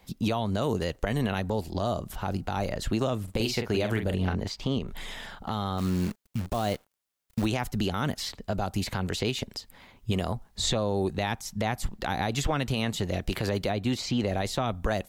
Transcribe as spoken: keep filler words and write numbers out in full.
y'all know that Brendan and I both love Javi Baez. We love basically, basically everybody, everybody on this team. Um, but we have to be honest about these conversations, you know? So that's, that's, I, I just wanted to answer that because I, I do see that. I saw Brett